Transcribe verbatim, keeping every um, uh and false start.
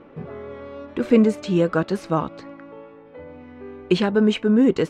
Du findest hier Gottes Wort. Ich habe mich bemüht, es